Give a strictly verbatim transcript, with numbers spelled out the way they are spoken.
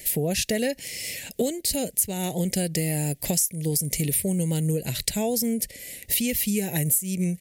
vorstelle. Und zwar unter der kostenlosen Telefonnummer null acht tausend, vier vier eins sieben,